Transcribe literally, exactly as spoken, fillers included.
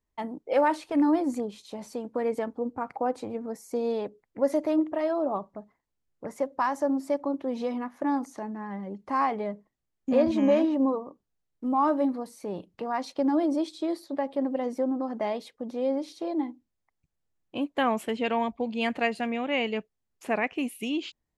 Eu acho que não existe, assim, por exemplo, um pacote de você. Você tem para a Europa. Você passa não sei quantos dias na França, na Itália, eles Uhum. mesmo movem você. Eu acho que não existe isso daqui no Brasil, no Nordeste. Podia existir, né? Então, você gerou uma pulguinha atrás da minha orelha. Será que existe?